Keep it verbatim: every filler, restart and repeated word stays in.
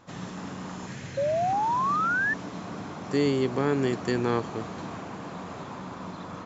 ты ебаный ты нахуй